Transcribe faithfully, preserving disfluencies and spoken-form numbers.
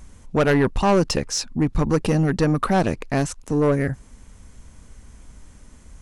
"What are your politics, Republican or Democratic?" asked the lawyer.